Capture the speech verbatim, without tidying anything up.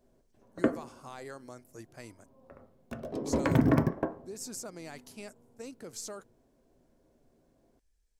you have a higher monthly payment. So this is something I can't think of circ